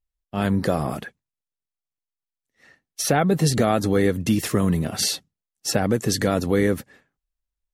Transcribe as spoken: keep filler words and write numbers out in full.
I'm God. Sabbath is God's way of dethroning us. Sabbath is God's way of